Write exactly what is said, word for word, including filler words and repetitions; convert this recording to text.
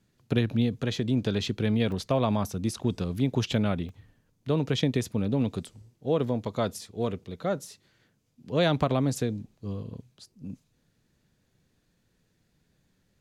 pre- președintele și premierul stau la masă, discută, vin cu scenarii, domnul președinte îi spune, domnul Câțu, ori vă împăcați, ori plecați, ăia în Parlament se... Uh,